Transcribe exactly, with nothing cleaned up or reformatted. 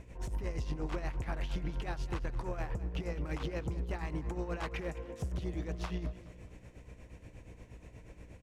ステージの上から響かしてた声、ゲームは家みたいに暴落、スキルがち